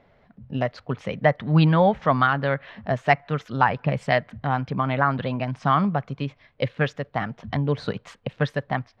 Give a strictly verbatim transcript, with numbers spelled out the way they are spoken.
let's could say, that we know from other uh, sectors, like I said, anti-money laundering and so on, but it is a first attempt, and also it's a first attempt